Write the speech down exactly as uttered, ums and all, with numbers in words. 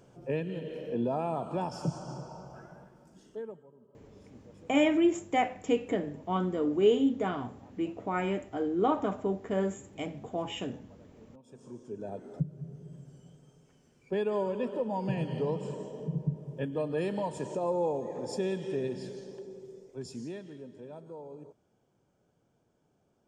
en la plaza. Every step taken on the way down required a lot of focus and caution. Pero en estos momentos, en donde hemos estado presentes, recibiendo y entregando